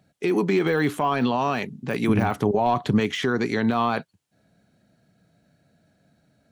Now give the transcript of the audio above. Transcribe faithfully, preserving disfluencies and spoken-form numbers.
it would be a very fine line that you would have to walk to make sure that you're not